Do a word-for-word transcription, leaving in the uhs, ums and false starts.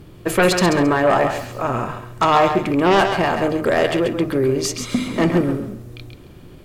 The first time in my life, uh, I, who do not have any graduate degrees and who